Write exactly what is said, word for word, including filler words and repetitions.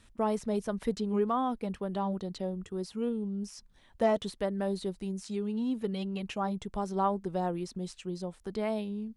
Bryce made some fitting remark and went out and home to his rooms, there to spend most of the ensuing evening in trying to puzzle out the various mysteries of the day.